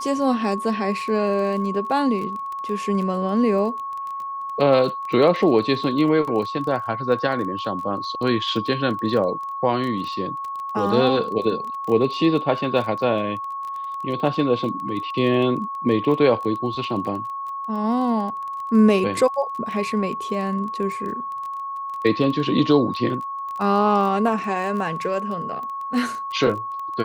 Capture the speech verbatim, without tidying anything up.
接送孩子还是你的伴侣，就是你们轮流？呃，主要是我接送，因为我现在还是在家里面上班，所以时间上比较宽裕一些。我的哦，我的我的妻子她现在还在，因为她现在是每天每周都要回公司上班，哦，每对，周还是每天？就是每天就是一周五天，啊，那还蛮折腾的。是，对。